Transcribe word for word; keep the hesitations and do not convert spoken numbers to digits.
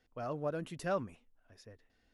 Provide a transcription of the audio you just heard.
"Well, why don't you tell me?" I said.